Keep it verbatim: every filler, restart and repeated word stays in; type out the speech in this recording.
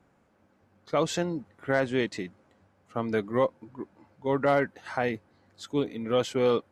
Clausen graduated from the Goddard High School in Roswell,